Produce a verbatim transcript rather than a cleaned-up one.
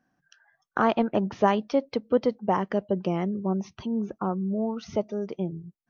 I am excited to put it back up again once things are more settled in.